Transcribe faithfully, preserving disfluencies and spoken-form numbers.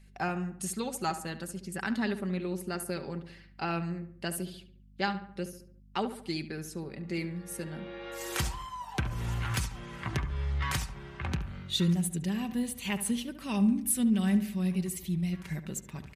ähm, das loslasse, dass ich diese Anteile von mir loslasse und ähm, dass ich ja das aufgebe, so in dem Sinne. Schön, dass du da bist. Herzlich willkommen zur neuen Folge des Female Purpose Podcasts.